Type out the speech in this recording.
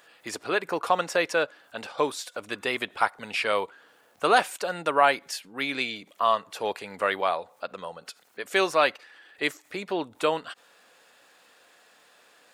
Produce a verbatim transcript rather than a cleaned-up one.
He's a political commentator and host of The David Pakman Show. The left and the right really aren't talking very well at the moment. It feels like if people don't